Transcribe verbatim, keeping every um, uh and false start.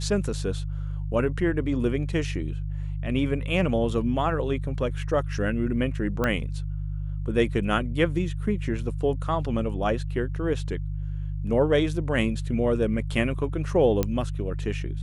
synthesis what appear to be living tissues, and even animals of moderately complex structure and rudimentary brains. But they could not give these creatures the full complement of life's characteristic, nor raise the brains to more than mechanical control of muscular tissues.